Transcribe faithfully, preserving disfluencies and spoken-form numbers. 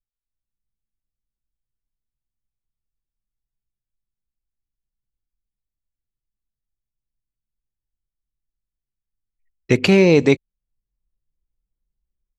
¿De qué, de,